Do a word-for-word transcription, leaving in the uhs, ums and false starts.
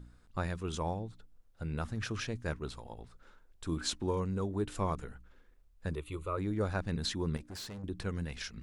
I have resolved, and nothing shall shake that resolve, to explore no whit farther, and if you value your happiness you will make the same determination.